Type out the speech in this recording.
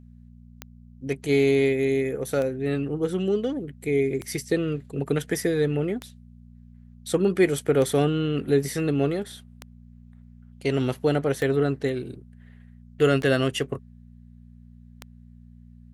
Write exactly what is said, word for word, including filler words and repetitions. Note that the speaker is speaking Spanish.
De que, o sea, en un- es un mundo en el que existen como que una especie de demonios. Son vampiros, pero son, les dicen demonios, que nomás pueden aparecer durante el, durante la noche.